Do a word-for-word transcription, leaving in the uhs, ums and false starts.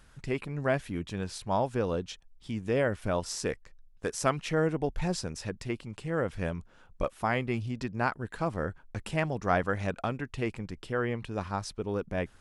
taken refuge in a small village, he there fell sick. That some charitable peasants had taken care of him, but finding he did not recover, a camel driver had undertaken to carry him to the hospital at Baghdad.